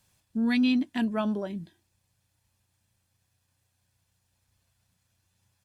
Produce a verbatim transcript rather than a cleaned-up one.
Ringing and rumbling.